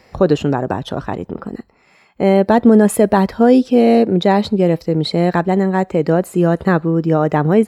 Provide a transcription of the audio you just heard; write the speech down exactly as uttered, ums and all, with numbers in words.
خودشون برای بچه‌ها خرید میکنن. بعد مناسبت هایی که جشن گرفته میشه قبلا انقدر تعداد زیاد نبود یا آدم های